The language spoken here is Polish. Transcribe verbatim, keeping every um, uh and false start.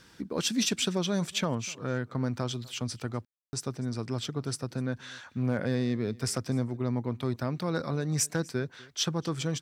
Oczywiście przeważają wciąż komentarze dotyczące tego, te statyny, dlaczego te statyny, te statyny w ogóle mogą to i tamto, ale, ale niestety trzeba to wziąć